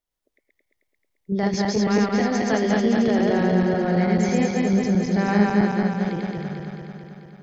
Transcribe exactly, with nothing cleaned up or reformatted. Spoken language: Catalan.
Les comarques de l'Alta de València concentraven el conflicte.